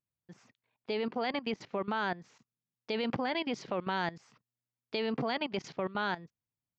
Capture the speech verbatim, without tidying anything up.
They've been planning this for months. They've been planning this for months. They've been planning this for months.